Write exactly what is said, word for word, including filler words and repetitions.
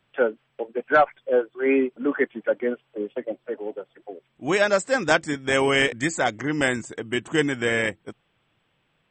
of the draft as we look at it against the second stakeholders report. We understand that there were disagreements between the